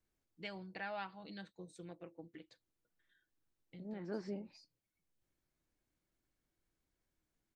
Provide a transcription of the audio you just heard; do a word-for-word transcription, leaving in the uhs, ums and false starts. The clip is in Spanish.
de un trabajo y nos consume por completo. Eso sí. Entonces,